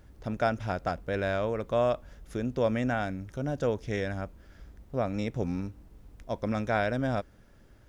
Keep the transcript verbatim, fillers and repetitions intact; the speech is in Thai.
ทำการผ่าตัดไปแล้วแล้วก็ฟื้นตัวไม่นานก็น่าจะโอเคนะครับระหว่างนี้ผมออกกำลังกายได้ไหมครับ